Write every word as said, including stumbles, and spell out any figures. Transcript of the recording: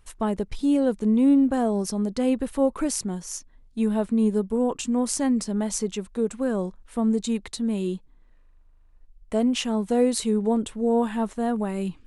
by the peal of the noon bells on the day before Christmas, you have neither brought nor sent a message of goodwill from the Duke to me. Then shall those who want war have their way.